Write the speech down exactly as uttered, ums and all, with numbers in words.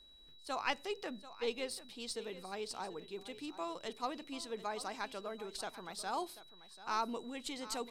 So I think the so biggest think the piece of biggest advice piece I would give to people is probably the piece of advice I have to learn to accept for myself, um, which is it's okay